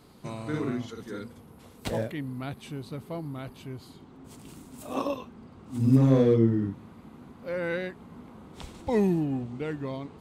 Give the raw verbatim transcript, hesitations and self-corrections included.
Uh, Buildings again. Fucking yeah. matches. I found matches. Oh no. Hey. Boom. They're gone.